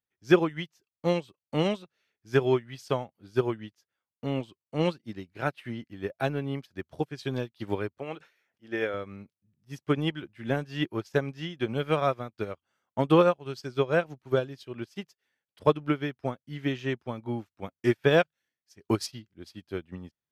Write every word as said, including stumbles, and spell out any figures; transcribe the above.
zéro huit onze onze zéro huit cents zéro huit onze onze. Il est gratuit, il est anonyme, c'est des professionnels qui vous répondent. Il est euh, disponible du lundi au samedi de neuf heures à vingt heures. En dehors de ces horaires, vous pouvez aller sur le site w w w point i v g point gouv point f r. C'est aussi le site du ministère.